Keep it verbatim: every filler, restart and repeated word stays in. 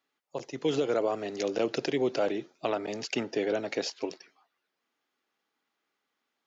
El tipus de gravamen i el deute tributari, elements que integren aquesta última.